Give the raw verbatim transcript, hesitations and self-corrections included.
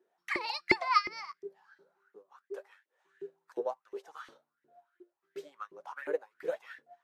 まったく困った人だ。ピーマンが食べられないくらいで